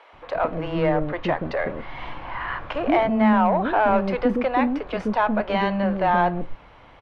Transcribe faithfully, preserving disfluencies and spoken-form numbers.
of the uh, projector. Okay, and now uh, to disconnect, just tap again that